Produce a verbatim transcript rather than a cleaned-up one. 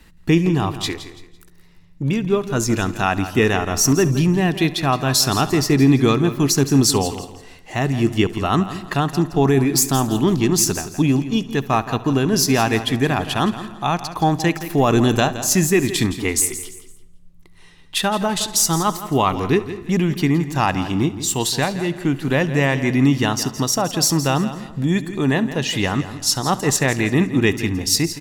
Pelin Avcı. bir dört Haziran tarihleri arasında binlerce çağdaş sanat eserini görme fırsatımız oldu. Her yıl yapılan Contemporary İstanbul'un yanı sıra bu yıl ilk defa kapılarını ziyaretçilere açan Art Contact fuarını da sizler için gezdik. Çağdaş sanat fuarları bir ülkenin tarihini, sosyal ve kültürel değerlerini yansıtması açısından büyük önem taşıyan sanat eserlerinin üretilmesi